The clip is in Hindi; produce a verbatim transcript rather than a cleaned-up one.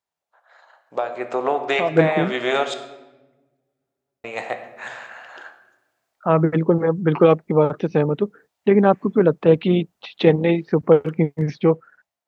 बाकी तो लोग हाँ देखते हैं, बिल्कुल। व्यूअर्स नहीं है। हाँ बिल्कुल, मैं बिल्कुल आपकी बात से सहमत हूँ। लेकिन आपको क्यों लगता है कि चेन्नई सुपर किंग्स जो